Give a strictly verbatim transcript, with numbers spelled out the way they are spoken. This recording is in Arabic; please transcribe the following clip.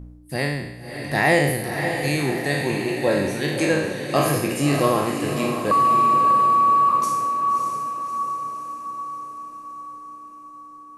فاهم؟ أنت عارف إيه وبتاكل إيه كويس، غير كده أرخص بكتير طبعًا إن أنت تجيب